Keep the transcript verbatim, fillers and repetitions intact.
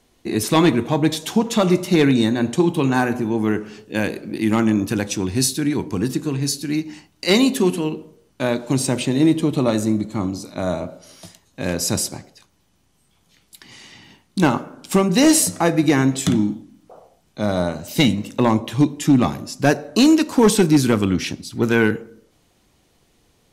Islamic Republic's totalitarian and total narrative over uh, Iranian intellectual history or political history, any total uh, conception, any totalizing becomes uh, uh, suspect. Now, from this, I began to uh, think along two, two lines, that in the course of these revolutions, whether